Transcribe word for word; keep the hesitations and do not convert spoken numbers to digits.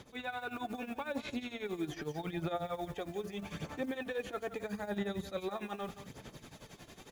ya Lubumbashi. Shughuli za uchaguzi zimeendeleshwa katika hali ya usalama na